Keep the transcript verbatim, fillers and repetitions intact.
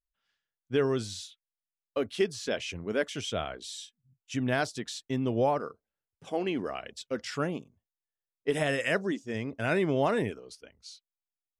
There was a kids session with exercise, gymnastics in the water, pony rides, a train. It had everything, and I didn't even want any of those things.